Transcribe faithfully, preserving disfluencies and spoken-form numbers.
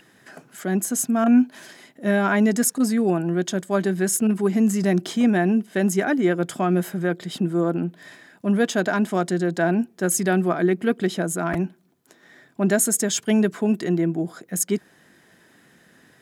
Francis Mann, äh, eine Diskussion. Richard wollte wissen, wohin sie denn kämen, wenn sie alle ihre Träume verwirklichen würden. Und Richard antwortete dann, dass sie dann wohl alle glücklicher seien. Und das ist der springende Punkt in dem Buch. Es geht